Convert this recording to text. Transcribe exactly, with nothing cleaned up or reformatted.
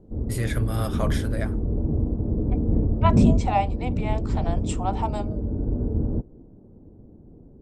一些什么好吃的呀？那听起来你那边可能除了他们